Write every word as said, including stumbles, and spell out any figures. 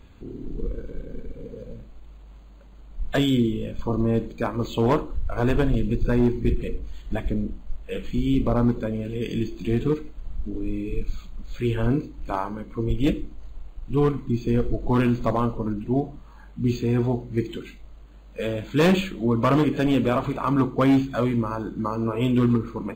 اي فورمات بتعمل صور غالبا هي بتسيف بيت لكن في برامج تانية اللي هي الستريتور وفري هاند بتاع مايكروميديا دول بيسيفوا، وكورل طبعا كورل درو بيسيفوا فيكتور. فلاش والبرامج التانية بيعرفوا يتعاملوا كويس قوي مع مع النوعين دول من الفورمات.